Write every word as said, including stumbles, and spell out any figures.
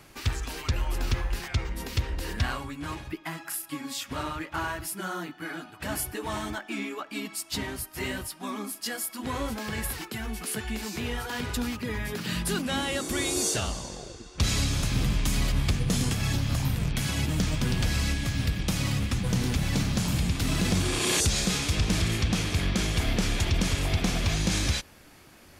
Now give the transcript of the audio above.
Allowing not be excuse, worry I be sniper 逃してはないわ It's chance, there's once Just wanna risk it 先の見えないトリガー Tonight I bring down